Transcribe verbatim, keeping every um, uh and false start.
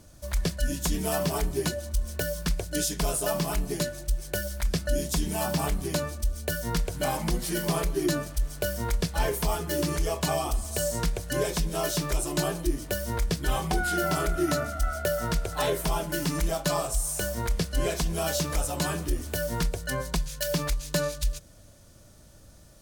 Ichina Monday, Ishikaza Monday, Ichina Monday, Namuti Monday, I find the year pass, Ichina Shikaza Monday, Namuti Monday, I find the year pass, Ichina Shikaza Monday.